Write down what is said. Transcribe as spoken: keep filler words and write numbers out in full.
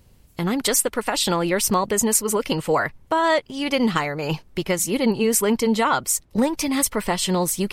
And I'm just the professional your small business was looking for. But you didn't hire me because you didn't use LinkedIn Jobs. LinkedIn has professionals you